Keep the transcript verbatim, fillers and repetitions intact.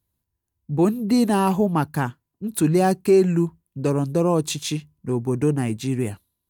bụ ndị na-ahụ maka ntụliaka elu ndọrọndọrọ ọchịchị n'obodo Naịjirịa.